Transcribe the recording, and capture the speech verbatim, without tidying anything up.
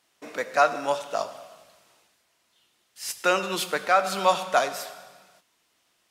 o pecado mortal. Estando nos pecados mortais,